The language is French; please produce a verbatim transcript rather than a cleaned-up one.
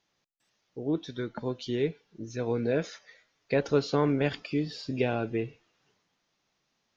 Route de Croquié, zéro neuf, quatre cents Mercus-Garrabet